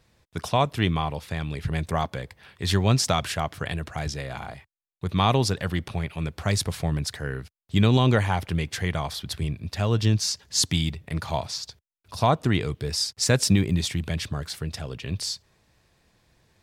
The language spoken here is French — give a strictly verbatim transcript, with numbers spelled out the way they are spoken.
The Claude three model family from Anthropic is your one-stop shop for enterprise A I. With models at every point on the price-performance curve, you no longer have to make trade-offs between intelligence, speed, and cost. Claude three Opus sets new industry benchmarks for intelligence,